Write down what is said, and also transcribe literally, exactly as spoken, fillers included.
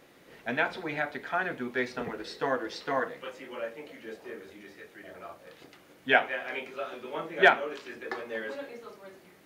And that's what we have to kind of do based on where the starter's starting. But see, what I think you just did was you just hit three different octaves. Yeah. Like that, I mean, because the one thing yeah. I noticed is that when there's...